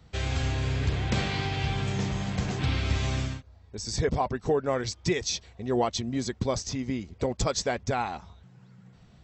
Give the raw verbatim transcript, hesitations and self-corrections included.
This is hip-hop recording artist Ditch, and you're watching Music Plus T V. Don't touch that dial.